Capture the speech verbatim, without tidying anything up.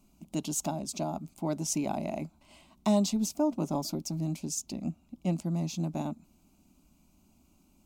the disguise job for the C I A. And she was filled with all sorts of interesting information about